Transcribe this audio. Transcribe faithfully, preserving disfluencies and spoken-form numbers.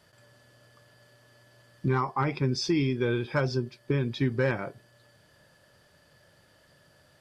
Now I can see that it hasn't been too bad.